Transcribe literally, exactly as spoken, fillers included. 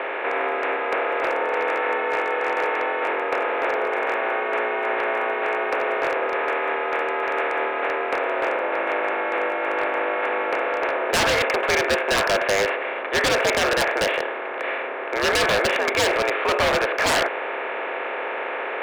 Remember, mission begins when you flip over this card.